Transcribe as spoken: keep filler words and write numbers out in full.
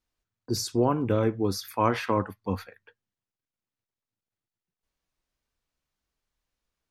The swan dive was far short of perfect.